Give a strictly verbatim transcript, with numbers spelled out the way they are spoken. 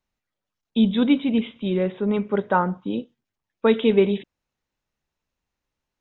I giudici di stile sono importanti poiché verificano